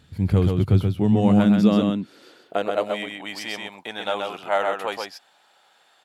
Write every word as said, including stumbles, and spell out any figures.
from Coast because, because we're more hands-on, and, and, and we, we see him in and out of the parlour twice